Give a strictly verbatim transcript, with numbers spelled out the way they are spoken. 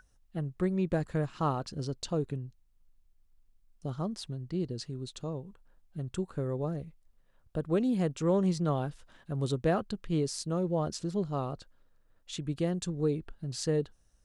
and bring me back her heart as a token." The huntsman did as he was told, and took her away. But when he had drawn his knife, and was about to pierce Snow White's little heart, she began to weep, and said,